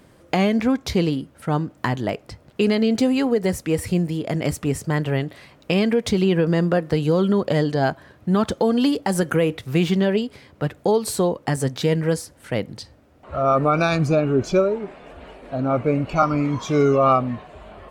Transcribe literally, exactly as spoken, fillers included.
Andrew Tilley from Adelaide. In an interview with S B S Hindi and S B S Mandarin, Andrew Tilley remembered the Yolngu elder not only as a great visionary, but also as a generous friend. Uh, my name's Andrew Tilley, and I've been coming to um,